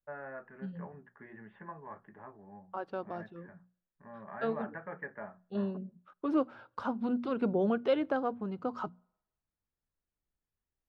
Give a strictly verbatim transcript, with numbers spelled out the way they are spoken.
들은 음, 조금 그게 좀 심한 것 같기도 하고. 맞아, 아, 맞아. 참. 어, 아이고, 그리고, 안타깝겠다. 어, 음, 그래서 각 문 또 이렇게 멍을 때리다가 보니까